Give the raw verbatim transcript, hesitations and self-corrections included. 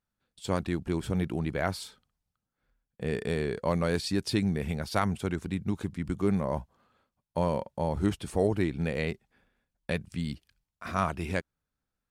så er det jo blevet sådan et univers. Øh, øh, og når jeg siger, at tingene hænger sammen, så er det jo fordi, nu kan vi begynde at, at, at høste fordelene af, at vi har det her